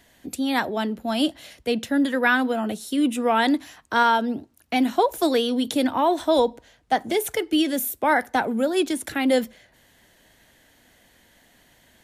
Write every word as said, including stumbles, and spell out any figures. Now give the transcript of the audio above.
At one point, they turned it around, went on a huge run, um, and hopefully we can all hope that this could be the spark that really just kind of